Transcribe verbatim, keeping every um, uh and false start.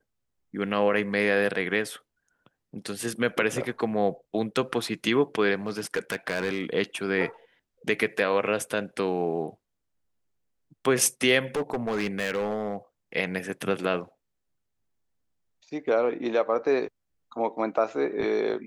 y una hora y media de regreso. Entonces me parece que como punto positivo podremos destacar el hecho de, de que te ahorras tanto pues tiempo como dinero en ese traslado. Sí, claro, y la parte, como comentaste, eh,